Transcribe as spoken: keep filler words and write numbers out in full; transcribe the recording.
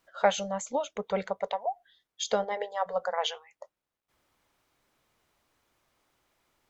Хожу на службу только потому, что она меня облагораживает.